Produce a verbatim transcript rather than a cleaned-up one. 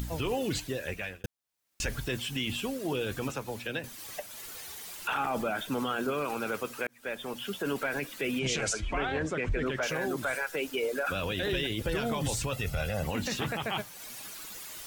Oh, ça coûtait-tu des sous? Euh, comment ça fonctionnait? Ah, ben à ce moment-là, on n'avait pas de préoccupation de sous. C'était nos parents qui payaient. J'espère que ça coûtait quelque chose. Nos parents payaient, là. Ben oui, ils payent, ils payent encore pour toi, tes parents. On le sait.